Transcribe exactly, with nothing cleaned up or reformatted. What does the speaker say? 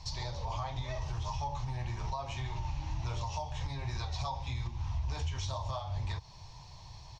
stands behind you. There's a whole community that loves you. There's a whole community that's helped you lift yourself up and get